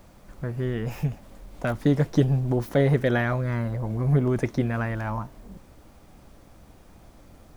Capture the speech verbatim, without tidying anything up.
ไปพี่แต่พี่ก็กินบุฟเฟ่ไปแล้วไงผมก็ไม่รู้จะกินอะไรแล้วอ่ะ